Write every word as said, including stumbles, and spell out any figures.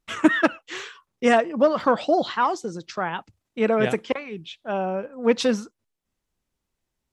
Yeah. Well, her whole house is a trap. You know, it's yeah. a cage, uh, which is